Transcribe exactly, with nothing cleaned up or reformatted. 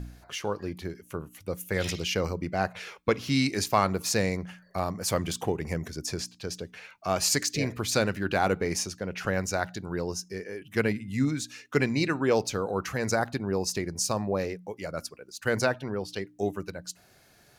shortly to for, for the fans of the show. He'll be back, but he is fond of saying, um, so I'm just quoting him because it's his statistic, uh, sixteen percent of your database is going to transact in real estate, going to use, going to need a realtor or transact in real estate in some way. Oh, yeah, that's what it is. Transact in real estate over the next